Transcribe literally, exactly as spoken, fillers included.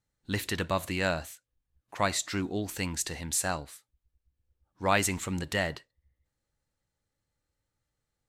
Lifted above the earth, Christ drew all things to himself. Rising from the dead,